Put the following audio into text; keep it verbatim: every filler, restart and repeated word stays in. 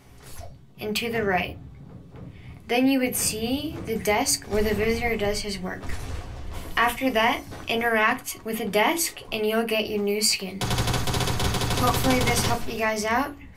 and to the right. Then you would see the desk where the visitor does his work. After that, interact with the desk and you'll get your new skin. Hopefully this helped you guys out.